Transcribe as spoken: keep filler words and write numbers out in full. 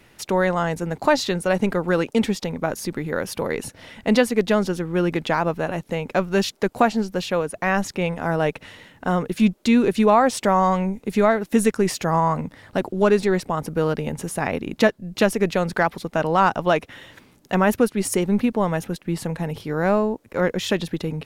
storylines and the questions that I think are really interesting about superhero stories. And Jessica Jones does a really good job of that, I think. Of the sh- the questions the show is asking are like, um, if you do, if you are strong, if you are physically strong, like what is your responsibility in society? Je- Jessica Jones grapples with that a lot of like, am I supposed to be saving people? Am I supposed to be some kind of hero? Or should I just be taking